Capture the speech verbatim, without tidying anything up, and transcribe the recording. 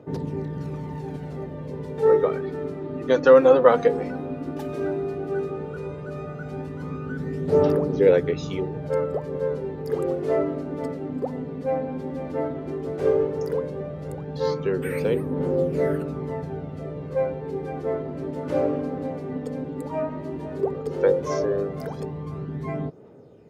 Oh my god. You're gonna throw another rock at me. Is there like a heal? Disturbing sight. Offensive.